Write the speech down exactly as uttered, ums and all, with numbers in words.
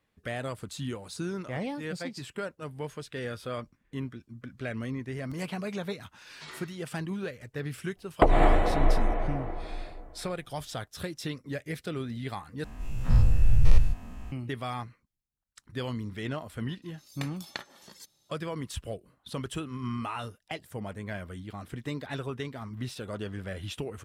batter for ti år siden, ja, ja, og det er præcis. Rigtig skønt, og hvorfor skal jeg så blande mig ind i det her? Men jeg kan bare ikke lade være, fordi jeg fandt ud af, at da vi flygtede fra Iran i sin tid, hmm. så var det groft sagt tre ting, jeg efterlod i Iran. Jeg... Hmm. Det var, det var mine venner og familie, hmm. og det var mit sprog, som betød meget alt for mig, dengang jeg var i Iran. Fordi dengang, allerede dengang vidste jeg godt, at jeg ville være historie.